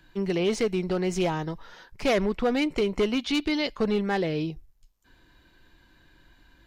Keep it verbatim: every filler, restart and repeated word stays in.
inglese ed indonesiano, che è mutuamente intelligibile con il malay.